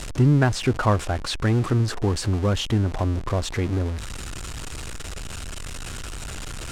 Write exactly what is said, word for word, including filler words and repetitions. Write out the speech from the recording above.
Then Master Carfax sprang from his horse and rushed in upon the prostrate miller.